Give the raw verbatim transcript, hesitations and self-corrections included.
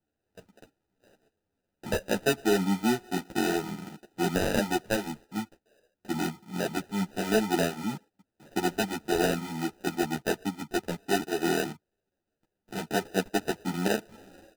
Bah, en fait, euh, l'idée, c'est que euh, c'est la, un des phases ici, c'est le, la définition même de la vie, c'est le fait de se réaliser, c'est de dépasser du potentiel réel. On passe très très facilement